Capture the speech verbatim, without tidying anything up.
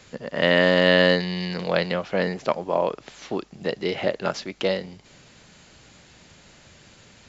And when your friends talk about food that they had last weekend